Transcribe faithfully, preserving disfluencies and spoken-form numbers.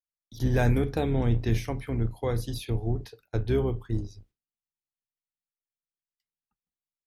Il a notamment été champion de Croatie sur route à deux reprises.